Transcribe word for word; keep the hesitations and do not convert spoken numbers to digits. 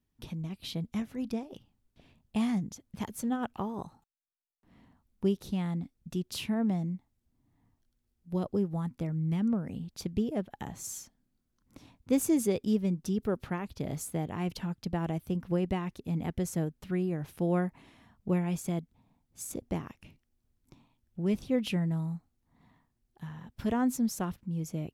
connection every day. And that's not all. We can determine what we want their memory to be of us. This is an even deeper practice that I've talked about, I think, way back in episode three or four, where I said, sit back with your journal, uh, put on some soft music,